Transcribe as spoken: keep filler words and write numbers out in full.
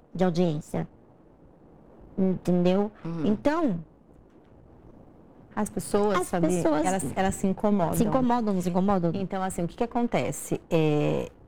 de audiência. Entendeu? Uhum. Então... As pessoas, as sabe, pessoas elas, elas se incomodam. Se incomodam, se incomodam. Então, assim, o que que acontece? É,